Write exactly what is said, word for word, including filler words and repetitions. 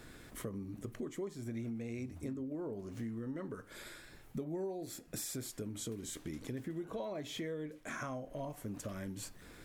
from the poor choices that he made in the world, if you remember. The world's system, so to speak. And if you recall, I shared how oftentimes